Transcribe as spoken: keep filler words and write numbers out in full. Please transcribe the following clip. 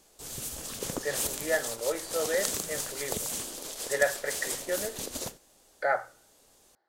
Tertuliano lo hizo ver en su libro De las prescripciones, cap.